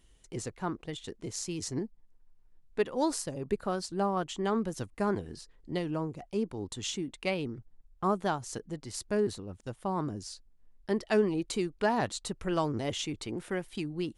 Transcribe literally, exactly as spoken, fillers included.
is accomplished at this season, but also because large numbers of gunners, no longer able to shoot game, are thus at the disposal of the farmers, and only too glad to prolong their shooting for a few weeks.